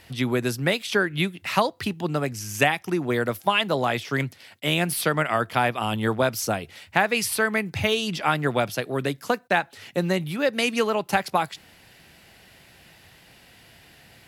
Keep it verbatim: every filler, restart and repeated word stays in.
you with is make sure you help people know exactly where to find the live stream and sermon archive on your website. Have a sermon page on your website where they click that, and then you have maybe a little text box